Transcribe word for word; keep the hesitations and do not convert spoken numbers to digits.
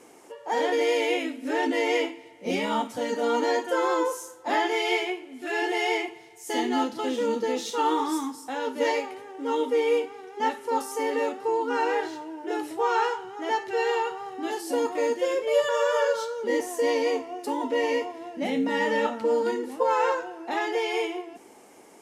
Allez, venez et entrez dans la danse. Allez, venez, c'est notre jour de chance. Avec l'envie, la force et le courage, le froid, la peur ne sont que des mirages. Laissez tomber les malheurs pour une fois. Allez,